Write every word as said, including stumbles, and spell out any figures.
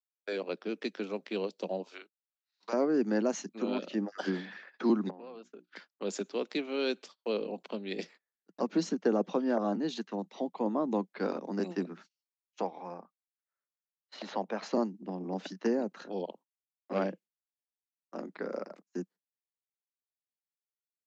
Il y aurait que quelques gens qui resteront vus. Bah oui, mais là, c'est tout le monde Ouais. qui m'a vu. Tout le Ouais, monde. ouais, c'est ouais, c'est toi qui veux être euh, en premier. En plus, c'était la première année, j'étais en tronc commun, donc euh, on était Mhm. genre euh, six cents personnes dans l'amphithéâtre. Wow. Ouais. Ouais. Donc, euh, c'est